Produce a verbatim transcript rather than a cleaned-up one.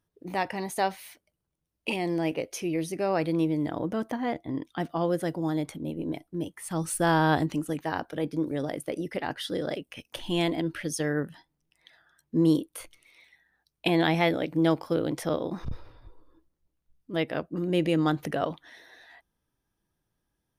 that kinda stuff, and, like, uh, two years ago, I didn't even know about that, and I've always, like, wanted to maybe ma make salsa and things like that, but I didn't realize that you could actually, like, can and preserve meat, and I had, like, no clue until, like, uh, maybe a month ago.